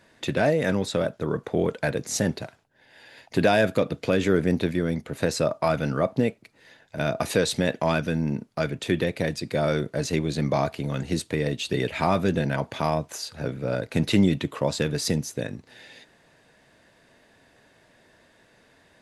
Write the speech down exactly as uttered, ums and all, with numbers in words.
today and also at the report at its centre. Today I've got the pleasure of interviewing Professor Ivan Rupnik. Uh, I first met Ivan over two decades ago as he was embarking on his PhD at Harvard, and our paths have uh, continued to cross ever since then.